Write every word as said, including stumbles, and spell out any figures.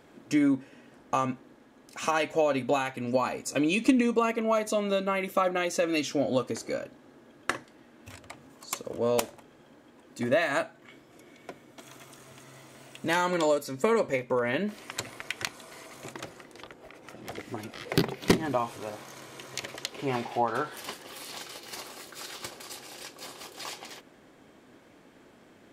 do um, high quality black and whites. I mean, you can do black and whites on the ninety-five, ninety-seven, they just won't look as good. So we'll do that. Now I'm going to load some photo paper in. Get my hand off the camcorder.